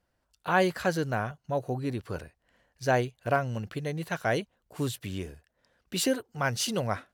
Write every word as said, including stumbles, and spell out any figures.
आय-खाजोना मावख'गिरिफोर जाय रां मोनफिन्नायनि थाखाय घुस बियो, बिसोर मानसि नङा!